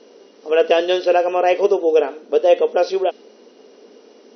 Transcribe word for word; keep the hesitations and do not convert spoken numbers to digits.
હમણાં ત્યાં અંજન સલાકામાં રાખ્યો હતો પ્રોગ્રામ, બધાએ કપડાં સીવડા